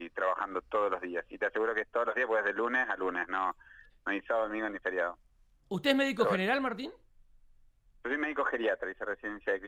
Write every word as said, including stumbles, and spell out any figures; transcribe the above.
y trabajando todos los días. Y te aseguro que todos los días, pues de lunes a lunes, no, no hay sábado, domingo ni feriado. ¿Usted es médico Pero, general, Martín? Yo soy médico geriatra, hice residencia de